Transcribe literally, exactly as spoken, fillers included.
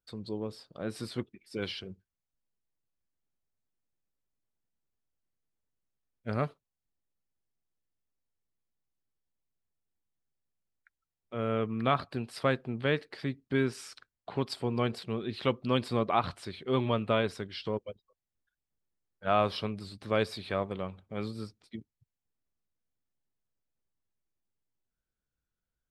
und sowas. Also es ist wirklich sehr schön. Aha. Ähm, nach dem Zweiten Weltkrieg bis kurz vor neunzehn, ich glaube neunzehnhundertachtzig. Irgendwann da ist er gestorben. Ja, schon so dreißig Jahre lang. Also das,